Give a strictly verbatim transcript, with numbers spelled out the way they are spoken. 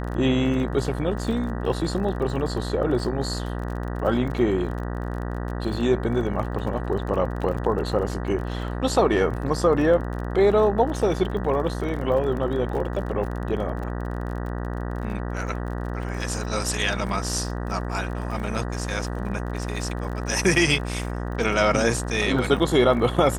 Y pues al final sí, o sí somos personas sociables, somos alguien que, que sí depende de más personas pues para poder progresar, así que no sabría, no sabría, pero vamos a decir que por ahora estoy en el lado de una vida corta, pero ya nada más. Mm, claro, pero eso lo- sería lo más normal, ¿no? A menos que seas como una especie de psicópata. Pero la verdad, este, Me estoy bueno, considerando, así